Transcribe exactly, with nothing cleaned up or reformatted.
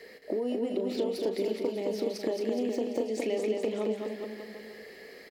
کوئی بھی دوسرا اس تکلیف کو محسوس کر ہی نہیں سکتا جس لیول پہ ہم